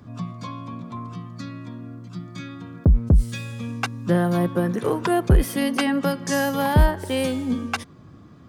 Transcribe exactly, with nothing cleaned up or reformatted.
Давай, подруга, посидим, поговорим.